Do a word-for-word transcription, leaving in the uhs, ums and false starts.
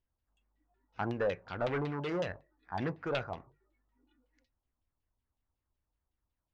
அந்த கடவுளினுடைய அனுக்கிரகம்